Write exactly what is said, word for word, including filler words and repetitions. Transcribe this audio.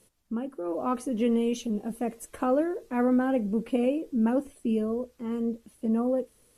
Microoxygenation affects color, aromatic bouquet, mouthfeel, and phenolic